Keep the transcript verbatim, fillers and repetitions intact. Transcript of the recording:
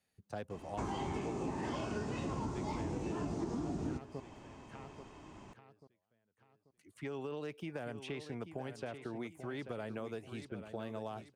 type of offense. Feel a little icky that I'm chasing the points after week three, but I know that he's been playing a lot